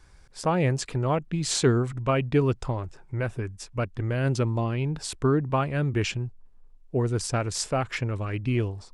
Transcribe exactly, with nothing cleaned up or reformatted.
Science cannot be served by dilettante methods, but demands a mind spurred by ambition or the satisfaction of ideals.